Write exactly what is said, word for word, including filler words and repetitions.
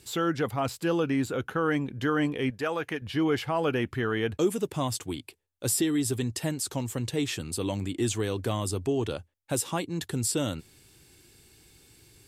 surge of hostilities occurring during a delicate Jewish holiday period. Over the past week, a series of intense confrontations along the Israel-Gaza border has heightened concern.